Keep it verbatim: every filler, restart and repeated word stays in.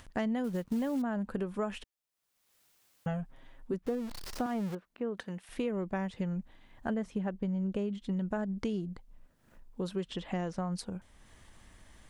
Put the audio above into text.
I know that no man could have rushed with those signs of guilt and fear about him unless he had been engaged in a bad deed, was Richard Hare's answer.